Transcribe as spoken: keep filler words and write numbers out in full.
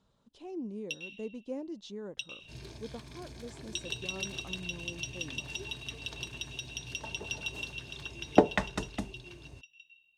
Came near, they began to jeer at her with the heartlessness of young, unknowing things.